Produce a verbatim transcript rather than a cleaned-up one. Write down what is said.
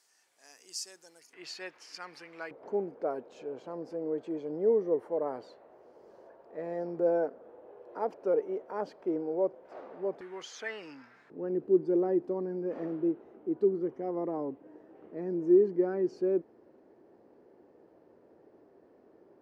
Uh, he said, an, he said something like Countach, uh, something which is unusual for us. And uh, after he asked him what, what he was saying, when he put the light on and, the, and the, he took the cover out, and this guy said,